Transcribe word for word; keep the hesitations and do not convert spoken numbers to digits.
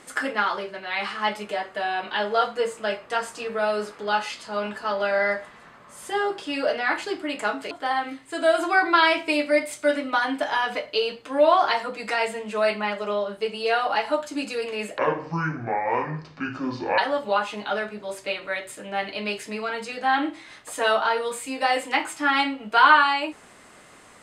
could not leave them there. I had to get them. I love this like dusty rose blush tone color. So cute, and they're actually pretty comfy. Them. So those were my favorites for the month of April. I hope you guys enjoyed my little video. I hope to be doing these every month because I, I love watching other people's favorites and then it makes me want to do them. So I will see you guys next time. Bye!